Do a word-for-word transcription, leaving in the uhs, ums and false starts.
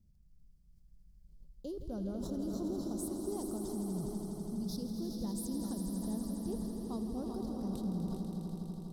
এই প্ৰদৰ্শনীসমূহ সঁচাকৈ আকৰ্ষণীয়, বিশেষকৈ প্ৰাচীন সভ্যতাৰ সৈতে সম্পৰ্ক থকাখিনি।